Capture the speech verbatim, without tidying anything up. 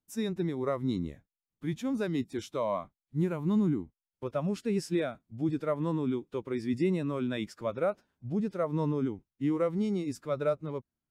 коэффициентами уравнения. Причем заметьте, что а не равно нулю. Потому что если а будет равно нулю, то произведение ноль на х квадрат будет равно нулю, и уравнение из квадратного